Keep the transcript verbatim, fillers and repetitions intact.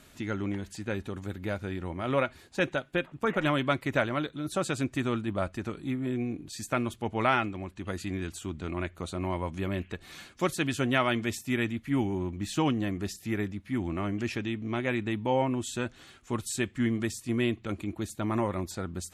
all'Università di Tor Vergata di Roma. Allora, senta, per, poi parliamo di Banca Italia, ma non so se ha sentito il dibattito, I, si stanno spopolando molti paesini del sud, non è cosa nuova ovviamente, forse bisognava investire di più, bisogna investire di più, no? Invece di magari dei bonus, forse più investimento anche in questa manovra non sarebbe